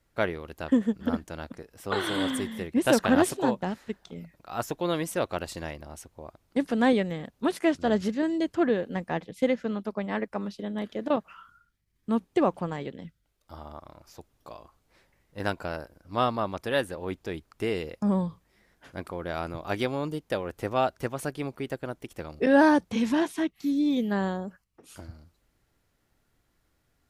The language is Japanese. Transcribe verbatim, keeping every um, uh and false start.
かるよ俺多分なんとなく想像はついてるけど、確かにあ嘘、からそこしなんてあったっけ？あそこの店はからしないな、あそこは。やっぱないよね。もしかしたら自うん。分で取る、なんかある、セルフのとこにあるかもしれないけど、乗っては来ないよね。ああ、そっか。え、なんか、まあまあまあ、とりあえず置いといて、うん。なんか俺、あの、揚げ物で言ったら俺、手羽、手羽先も食いたくなってきたかも。うわー、手羽先いいな。うん。